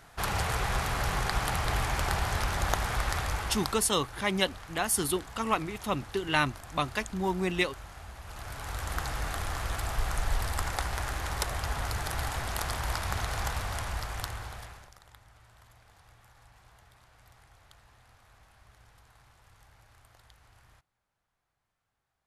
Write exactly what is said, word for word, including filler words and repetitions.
Chủ cơ sở khai nhận đã sử dụng các loại mỹ phẩm tự làm bằng cách mua nguyên liệu